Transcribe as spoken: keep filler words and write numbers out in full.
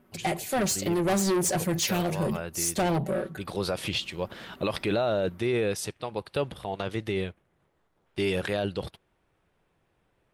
at first in the residence of her childhood, avoir, des, Stahlberg. Des, des grosses affiches, tu vois. Alors que là, dès septembre-octobre, on avait des, des Real Dortmund.